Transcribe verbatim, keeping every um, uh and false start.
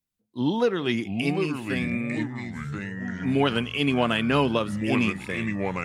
literally anything literally, literally. more than anyone I know loves more anything. Than anyone I